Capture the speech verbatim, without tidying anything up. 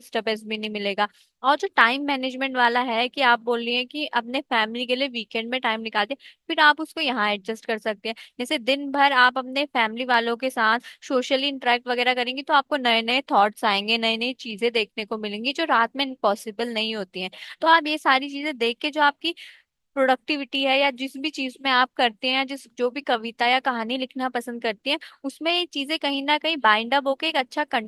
Disturbance भी नहीं मिलेगा। और जो टाइम मैनेजमेंट वाला है कि आप बोल रही हैं कि अपने फैमिली के लिए वीकेंड में टाइम निकालते हैं, फिर आप उसको यहाँ एडजस्ट कर सकते हैं। जैसे दिन भर आप अपने फैमिली वालों के साथ सोशली इंटरेक्ट वगैरह करेंगी तो आपको नए नए थॉट्स आएंगे, नई नई चीजें देखने को मिलेंगी जो रात में पॉसिबल नहीं होती हैं। तो आप ये सारी चीजें देख के जो आपकी प्रोडक्टिविटी है या जिस भी चीज में आप करते हैं, जिस जो भी कविता या कहानी लिखना पसंद करती हैं, उसमें ये चीजें कहीं ना कहीं बाइंड अप होके एक अच्छा